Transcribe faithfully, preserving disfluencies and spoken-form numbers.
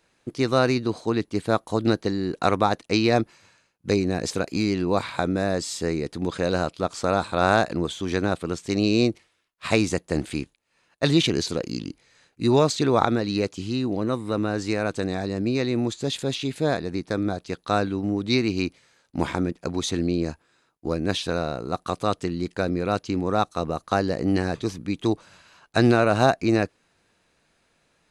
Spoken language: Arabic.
انتظار دخول اتفاق هدنة الأربعة أيام بين إسرائيل وحماس يتم خلالها إطلاق سراح رهائن والسجناء الفلسطينيين حيز التنفيذ. الجيش الإسرائيلي يواصل عملياته ونظم زيارة إعلامية لمستشفى الشفاء الذي تم اعتقال مديره محمد أبو سلمية، ونشر لقطات لكاميرات مراقبة قال إنها تثبت أن رهائن